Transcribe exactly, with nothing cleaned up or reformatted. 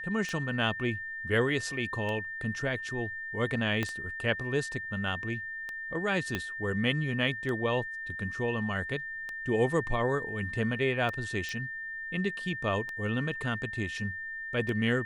Commercial monopoly, variously called contractual, organized, or capitalistic monopoly, arises where men unite their wealth to control a market, to overpower or intimidate opposition, and to keep out or limit competition by the mere